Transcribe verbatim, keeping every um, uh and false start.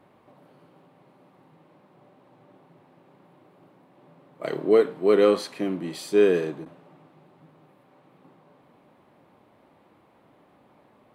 Like, what, what else can be said?